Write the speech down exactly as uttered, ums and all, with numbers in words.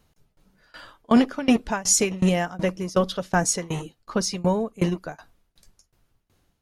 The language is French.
On ne connaît pas ses liens avec les autres Fancelli, Cosimo et Luca.